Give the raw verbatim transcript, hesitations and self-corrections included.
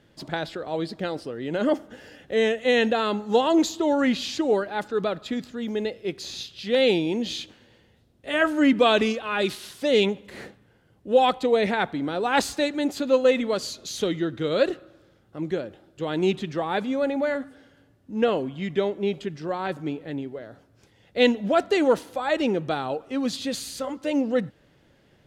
As a pastor, always a counselor, you know? And, and um, long story short, after about a two, three minute exchange, everybody, I think, walked away happy. My last statement to the lady was, so you're good? I'm good. Do I need to drive you anywhere? No, you don't need to drive me anywhere. And what they were fighting about, it was just something ridiculous.